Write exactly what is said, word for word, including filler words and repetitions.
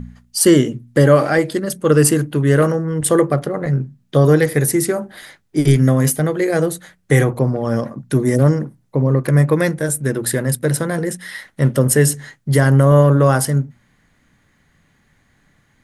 Sí, pero hay quienes, por decir, tuvieron un solo patrón en todo el ejercicio y no están obligados, pero como tuvieron, como lo que me comentas, deducciones personales, entonces ya no lo hacen